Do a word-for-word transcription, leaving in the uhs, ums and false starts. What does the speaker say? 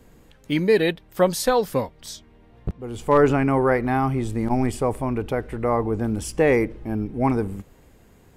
emitted from cell phones. But as far as I know right now, he's the only cell phone detector dog within the state, and one of the